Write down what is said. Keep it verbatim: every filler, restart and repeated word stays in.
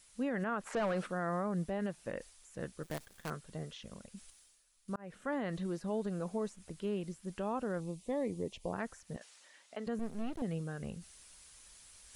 "We are not selling for our own benefit," said Rebecca confidentially. "My friend who is holding the horse at the gate is the daughter of a very rich blacksmith, and doesn't need any money."